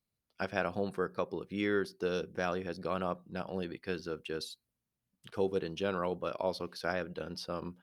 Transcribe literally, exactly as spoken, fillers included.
I've had a home for a couple of years. The value has gone up not only because of just COVID in general, but also because I have done some